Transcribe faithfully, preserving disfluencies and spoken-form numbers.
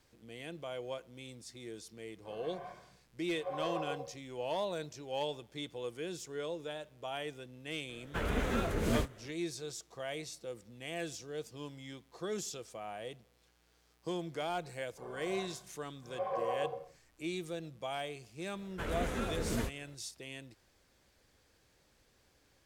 man by what means he is made whole. Be it known unto you all and to all the people of Israel that by the name of Jesus Christ of Nazareth, whom you crucified, whom God hath raised from the dead, even by him doth this man stand